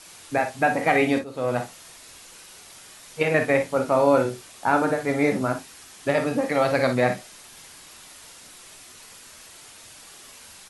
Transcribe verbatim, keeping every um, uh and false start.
Da- date cariño tú sola. Quiérete, por favor. Ámate a ti misma. Deja de pensar que lo vas a cambiar.